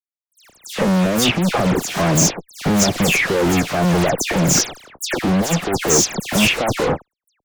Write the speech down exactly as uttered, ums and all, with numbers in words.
In managing public funds, we must make sure we fund the right things. Be more focused and sharper.